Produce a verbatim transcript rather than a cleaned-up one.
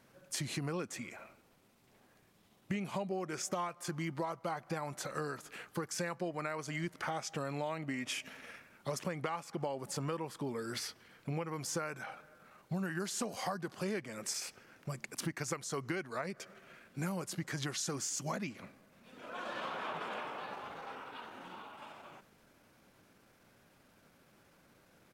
to humility. Being humbled is not to be brought back down to earth. For example, when I was a youth pastor in Long Beach, I was playing basketball with some middle schoolers, and one of them said, "Werner, you're so hard to play against." I'm like, "It's because I'm so good, right?" "No, it's because you're so sweaty."